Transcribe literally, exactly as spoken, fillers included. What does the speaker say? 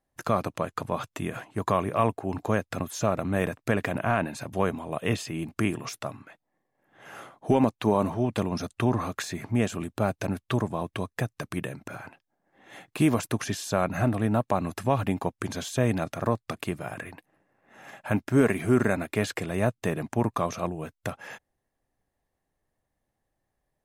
kaatopaikkavahtia, joka oli alkuun koettanut saada meidät pelkän äänensä voimalla esiin piilostamme. Huomattuaan huutelunsa turhaksi, mies oli päättänyt turvautua kättä pidempään. Kiivastuksissaan hän oli napannut vahdinkoppinsa seinältä rottakiväärin. Hän pyöri hyrränä keskellä jätteiden purkausaluetta